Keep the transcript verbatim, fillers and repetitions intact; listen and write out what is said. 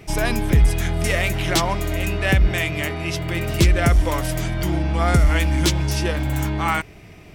Ein Witz, wie ein Clown in der Menge. Ich bin hier der Boss, du nur ein Hündchen.